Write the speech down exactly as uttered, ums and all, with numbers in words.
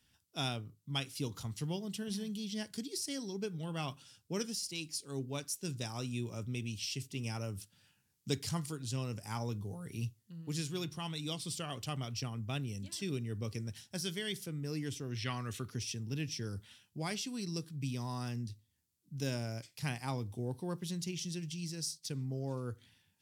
uh, might feel comfortable in terms of engaging that. Could you say a little bit more about what are the stakes or what's the value of maybe shifting out of the comfort zone of allegory, mm-hmm. which is really prominent. You also start out talking about John Bunyan yeah. too in your book. And that's a very familiar sort of genre for Christian literature. Why should we look beyond the kind of allegorical representations of Jesus to more